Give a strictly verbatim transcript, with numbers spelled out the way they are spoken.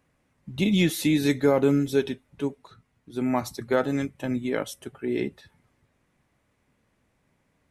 Did you see the garden that it took the master gardener ten years to create?